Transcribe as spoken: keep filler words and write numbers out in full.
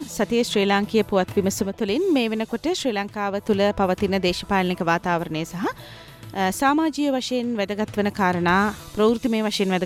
සතියේ ශ්‍රී ලාංකීය පුවත් විමසුම තුළින් මේ වෙනකොට ශ්‍රී ලංකාව තුළ පවතින දේශපාලනික වාතාවරණය සහ සමාජීය වශයෙන් වැදගත් වන කාරණා ප්‍රවෘත්තිමය වශයෙන්